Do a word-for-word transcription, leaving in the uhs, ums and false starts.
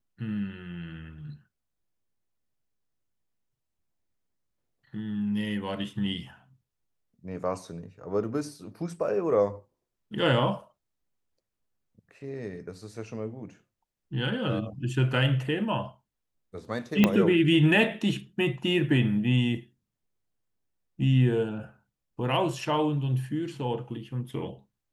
Hm, hm, nee, war ich nie. Nee, warst du nicht. Aber du bist Fußball, oder? Ja, ja, Okay, das ist ja schon mal gut. ja, ja, das Äh, ist ja dein Thema. Das ist mein Thema, Siehst du, jo. wie, wie nett ich mit dir bin, wie, wie äh, vorausschauend und fürsorglich und so.